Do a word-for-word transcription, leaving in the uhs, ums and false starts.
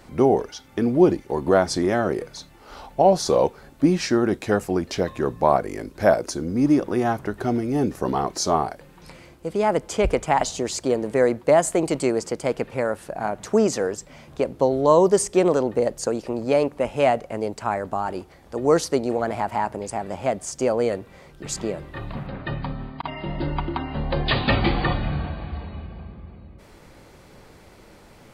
doors, in woody or grassy areas. Also, be sure to carefully check your body and pets immediately after coming in from outside. If you have a tick attached to your skin, the very best thing to do is to take a pair of uh, tweezers, get below the skin a little bit so you can yank the head and the entire body. The worst thing you want to have happen is have the head still in your skin.